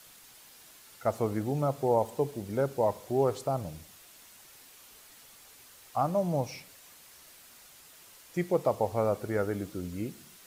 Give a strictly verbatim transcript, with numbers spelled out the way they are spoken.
Καθοδηγούμε από αυτό που βλέπω, ακούω, αισθάνομαι. Αν όμως τίποτα από αυτά τα τρία δεν λειτουργεί,